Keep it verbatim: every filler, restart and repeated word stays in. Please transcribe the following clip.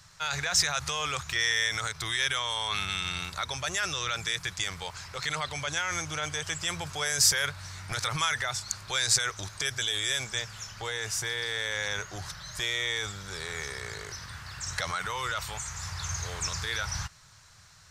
Gracias a todos los que nos estuvieron acompañando durante este tiempo. Los que nos acompañaron durante este tiempo pueden ser nuestras marcas, pueden ser usted televidente, puede ser usted eh, camarógrafo o notera.